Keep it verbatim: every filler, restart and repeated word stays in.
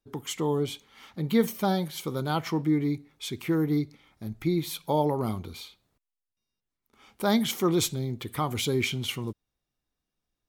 bookstores and give thanks for the natural beauty, security, and peace all around us. Thanks for listening to Conversations from the